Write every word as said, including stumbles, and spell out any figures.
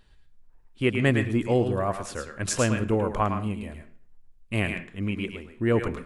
He admitted the older officer and slammed the door upon me again, and immediately reopened it.